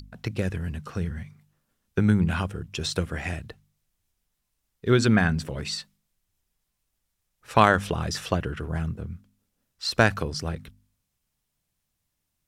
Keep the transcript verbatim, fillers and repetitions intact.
together in a clearing. The moon hovered just overhead. It was a man's voice. Fireflies fluttered around them, speckles like